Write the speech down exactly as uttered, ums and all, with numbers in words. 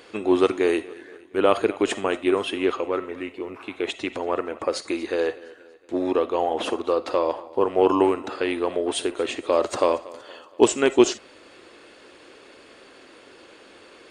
गुजर गए। बिलाखिर कुछ माहीगीरों से ये खबर मिली कि उनकी कश्ती भंवर में फंस गई है। पूरा गांव अफसुर्दा था और मोरलो इंतहाई गम गुस्से का शिकार था। उसने कुछ